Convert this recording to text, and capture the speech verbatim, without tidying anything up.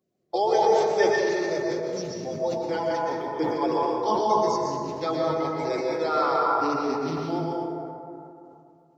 Obviamente el atletismo muy dinámico, pero a lo corto que significa una cantidad de atletismo